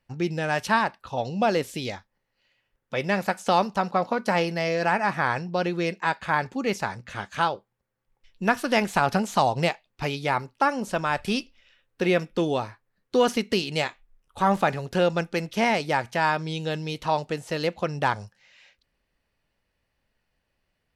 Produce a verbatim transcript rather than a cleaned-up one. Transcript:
บินนานาชาติของมาเลเซียไปนั่งซักซ้อมทำความเข้าใจในร้านอาหารบริเวณอาคารผู้โดยสารขาเข้านักแสดงสาวทั้งสองเนี่ยพยายามตั้งสมาธิเตรียมตัวตัวสิติเนี่ยความฝันของเธอมันเป็นแค่อยากจะมีเงินมีทองเป็นเซเลบคนดัง